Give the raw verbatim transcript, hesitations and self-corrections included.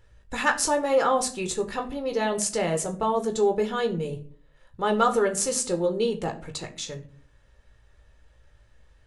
Perhaps I may ask you to accompany me downstairs and bar the door behind me. My mother and sister will need that protection."